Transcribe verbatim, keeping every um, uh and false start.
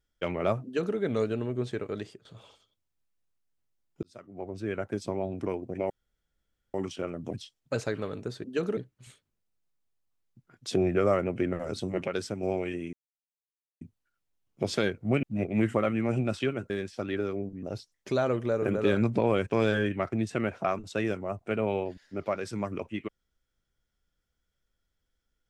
¿verdad? Yo creo que no, yo no me considero religioso. O sea, ¿cómo consideras que somos un producto de la evolución, pues? Exactamente, sí. Yo creo que Sí, yo también opino eso, me parece muy, no sé, muy, muy muy fuera de mi imaginación este salir de un más. claro, claro, claro. Entiendo todo esto de imagen y semejanza y demás, pero me parece más lógico